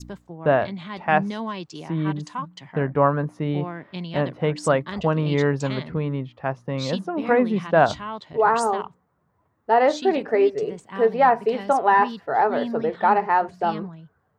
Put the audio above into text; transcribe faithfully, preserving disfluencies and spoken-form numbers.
before that and had no idea how to talk to her. Their dormancy, or any and other it takes like twenty years in between each testing. She it's some crazy stuff. Wow. Herself. That is she pretty crazy. Because, yeah, seeds don't last forever, so they've got to have some family.